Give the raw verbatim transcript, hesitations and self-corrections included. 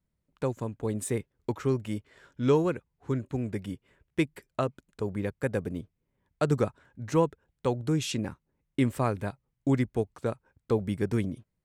ꯇꯧꯐꯝ ꯄꯣꯏꯟꯠꯁꯦ ꯎꯈ꯭ꯔꯨꯜꯒꯤ lower ꯍꯨꯟꯄꯨꯡꯗꯒꯤ pick up ꯇꯧꯕꯤꯔꯛꯀꯗꯕꯅꯤ ꯑꯗꯨꯒ ꯗ꯭ꯔꯣꯞ ꯇꯧꯗꯣꯏꯁꯤꯅ ꯏꯝꯐꯥꯜꯗ ꯎꯔꯤꯄꯣꯛꯇ ꯇꯧꯕꯤꯒꯗꯣꯏꯅꯤ꯫